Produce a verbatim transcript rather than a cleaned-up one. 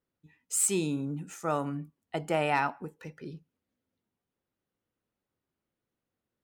scene from A Day Out with Pippi.